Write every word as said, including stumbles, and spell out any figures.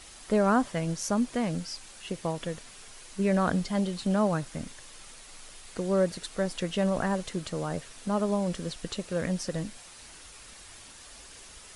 There are things, some things, she faltered, we are not intended to know, I think. The words expressed her general attitude to life, not alone to this particular incident.